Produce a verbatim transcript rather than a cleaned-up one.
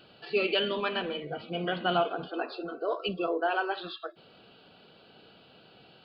i el nomenament dels membres de l'òrgan seleccionador inclourà la desespecificació.